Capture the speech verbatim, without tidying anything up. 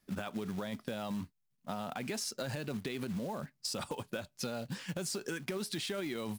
that would rank them, uh, I guess, ahead of David Moore. So that uh, that's, it goes to show you of